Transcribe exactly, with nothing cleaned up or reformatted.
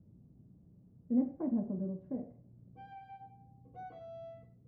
The next part has a little trick.